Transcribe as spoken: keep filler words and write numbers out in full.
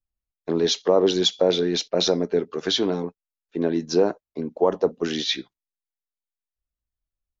En les proves d'espasa i espasa amateur professional finalitzà en quarta posició.